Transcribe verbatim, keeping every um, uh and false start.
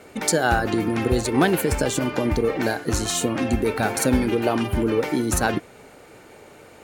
de nombreuses manifestations contre la gestion du B K. Samingol Lam Ngol wa isabi